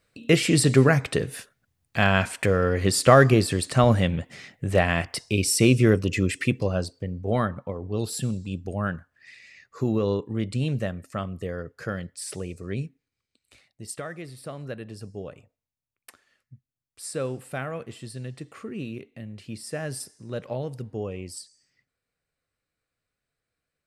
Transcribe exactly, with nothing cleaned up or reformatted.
He issues a directive after his stargazers tell him that a savior of the Jewish people has been born or will soon be born, who will redeem them from their current slavery. The stargazers tell him that it is a boy. So Pharaoh issues in a decree, and he says, let all of the boys